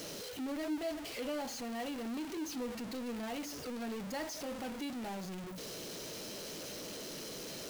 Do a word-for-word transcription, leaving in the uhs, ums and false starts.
Nuremberg era l'escenari de mítings multitudinaris organitzats pel partit nazi.